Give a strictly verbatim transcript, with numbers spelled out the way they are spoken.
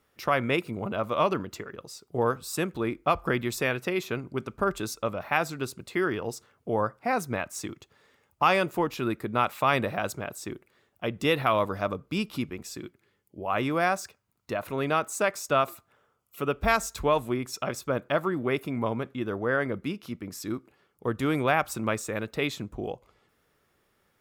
try making one of other materials, or simply upgrade your sanitation with the purchase of a hazardous materials or hazmat suit. I unfortunately could not find a hazmat suit. I did, however, have a beekeeping suit. Why, you ask? Definitely not sex stuff. For the past twelve weeks, I've spent every waking moment either wearing a beekeeping suit or doing laps in my sanitation pool.